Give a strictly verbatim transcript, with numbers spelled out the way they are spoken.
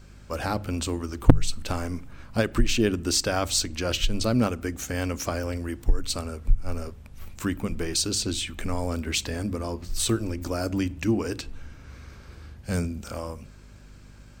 what happens over the course of time. I appreciated the staff's suggestions. I'm not a big fan of filing reports on a on a frequent basis, as you can all understand, but I'll certainly gladly do it. And uh,